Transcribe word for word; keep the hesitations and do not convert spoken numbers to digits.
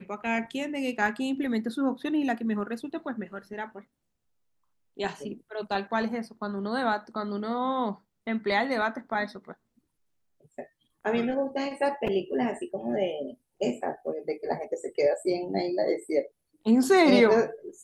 a cada quien, de que cada quien implemente sus opciones y la que mejor resulte, pues mejor será, pues. Y así, pero tal cual es eso, cuando uno debate, cuando uno emplea el debate es para eso, pues. Exacto. A mí me gustan esas películas así como de esas, pues, de que la gente se queda así en una isla desierta. ¿En serio? Entonces,